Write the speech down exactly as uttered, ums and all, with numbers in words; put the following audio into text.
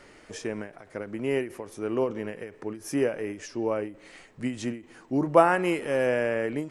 Insieme a Carabinieri, Forze dell'Ordine e Polizia e i suoi vigili urbani. Eh,